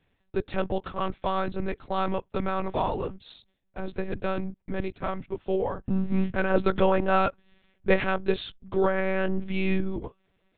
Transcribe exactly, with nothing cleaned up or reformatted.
the temple confines, and they climb up the Mount of Olives, as they had done many times before. Mm-hmm. And as they're going up, they have this grand view